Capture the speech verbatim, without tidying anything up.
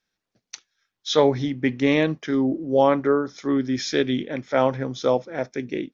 So he began to wander through the city, and found himself at the gate.